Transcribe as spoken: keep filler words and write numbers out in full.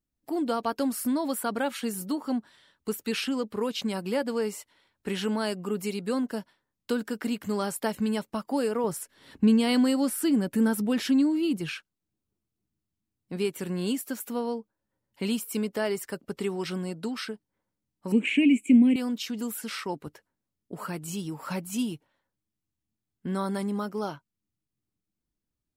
секунду, а потом, снова собравшись с духом, поспешила прочь, не оглядываясь, прижимая к груди ребенка, только крикнула: «Оставь меня в покое, Рос! Меня и моего сына, ты нас больше не увидишь!» Ветер неистовствовал, листья метались, как потревоженные души. В их шелесте Марион чудился шепот: «Уходи, уходи!» Но она не могла.